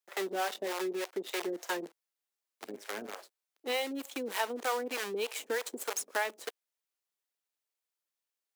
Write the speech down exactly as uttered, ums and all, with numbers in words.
And Josh, I really appreciate your time. Thanks for having us. And if you haven't already, make sure to subscribe to